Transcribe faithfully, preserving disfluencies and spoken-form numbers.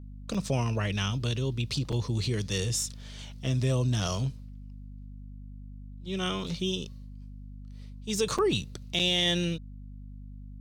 on the forum right now, but it'll be people who hear this and they'll know, you know, he he's a creep. And